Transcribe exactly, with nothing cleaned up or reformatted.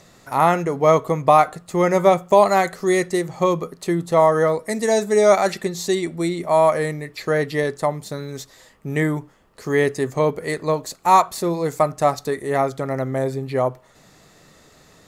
And welcome back to another Fortnite Creative Hub tutorial. In today's video, as you can see, we are in Trey J Thompson's new Creative Hub. It looks absolutely fantastic. He has done an amazing job.